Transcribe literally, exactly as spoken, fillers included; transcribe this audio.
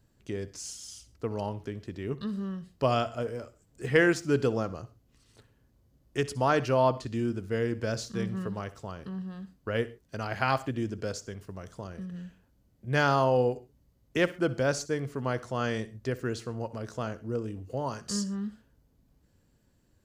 it's the wrong thing to do. Mm-hmm. But uh, here's the dilemma. It's my job to do the very best thing mm-hmm. for my client, mm-hmm. right? And I have to do the best thing for my client. Mm-hmm. Now, if the best thing for my client differs from what my client really wants, mm-hmm.